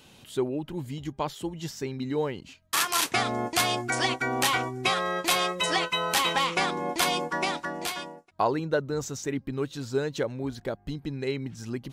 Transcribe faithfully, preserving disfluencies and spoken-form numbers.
Seu outro vídeo passou de cem milhões. Além da dança ser hipnotizante, a música Pimp Named Slick